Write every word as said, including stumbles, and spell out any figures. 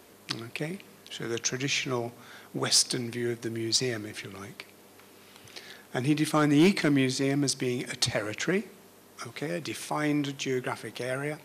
Okay? So the traditional Western view of the museum, if you like. And he defined the eco-museum as being a territory, okay, a defined geographic area,